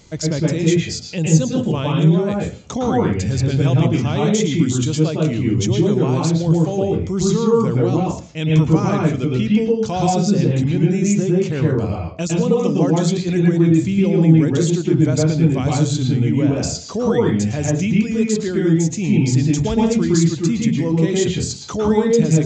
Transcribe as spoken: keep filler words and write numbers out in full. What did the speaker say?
expectations, and simplifying your life. Corient has been helping high achievers just like you enjoy their lives more fully, preserve their wealth, and provide for the people, causes, and communities they care about. As one of the largest integrated fee-only registered investment advisors in the U S, Corient has deeply experienced teams in twenty-three strategic locations. Corient has